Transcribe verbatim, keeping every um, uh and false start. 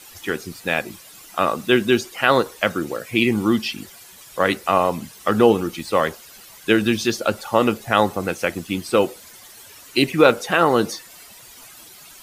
here at Cincinnati. Um, there, there's talent everywhere. Hayden Rucci, right? Um, or Nolan Rucci, sorry. There, there's just a ton of talent on that second team. So if you have talent,